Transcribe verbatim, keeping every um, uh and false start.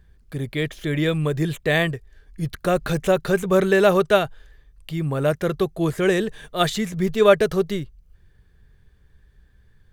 Cricket स्टेडियममधील stand इतका खचाखच भरलेला होता की मला तर तो कोसळेल अशीच भीती वाटत होती.